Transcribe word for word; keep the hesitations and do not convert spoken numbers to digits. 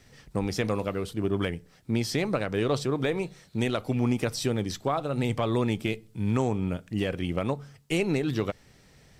Non mi sembra non abbia questo tipo di problemi. Mi sembra che abbia dei grossi problemi nella comunicazione di squadra, nei palloni che non gli arrivano e nel giocare.